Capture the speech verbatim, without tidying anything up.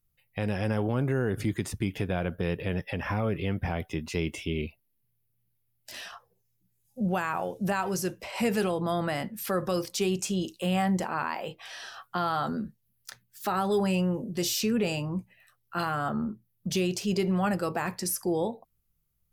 And and I wonder if you could speak to that a bit and, and how it impacted J T. Wow, that was a pivotal moment for both J T and I. Um, following the shooting, um, J T didn't want to go back to school.